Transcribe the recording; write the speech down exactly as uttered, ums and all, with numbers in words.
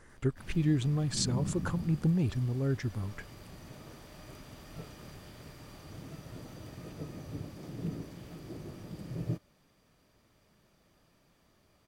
Dirk Peters and myself accompanied the mate in the larger boat.